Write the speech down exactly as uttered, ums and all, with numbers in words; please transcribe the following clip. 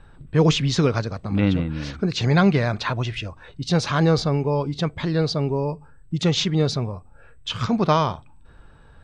백오십이 석을 가져갔단 말이죠. 그런데 재미난 게 잘 보십시오. 이천사 년 선거, 이천팔 년 선거, 이천십이 년 선거 전부 다